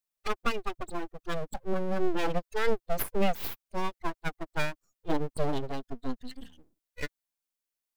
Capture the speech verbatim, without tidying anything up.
apa yang dapat dilakukan untuk mengembalikan bisnis ke kata-kata yang dimiliki negara?